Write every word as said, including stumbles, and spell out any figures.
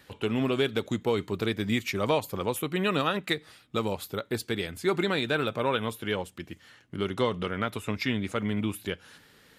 Il numero verde a cui poi potrete dirci la vostra, la vostra opinione o anche la vostra esperienza. Io prima di dare la parola ai nostri ospiti, vi lo ricordo, Renato Soncini di Farmindustria